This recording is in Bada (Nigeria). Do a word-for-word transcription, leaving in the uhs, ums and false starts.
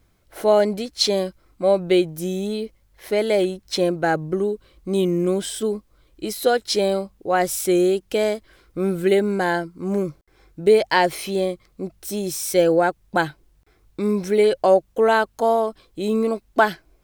Fondiceng mobedi feleiceng bablu ni nusu isoceng waseke mvlema mu be afien nti sewakpa mvle oklako inyunkpa.